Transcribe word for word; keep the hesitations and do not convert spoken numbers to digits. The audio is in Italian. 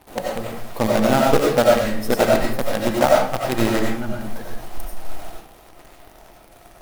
condannato da mezzo della infatelità a perire eternamente.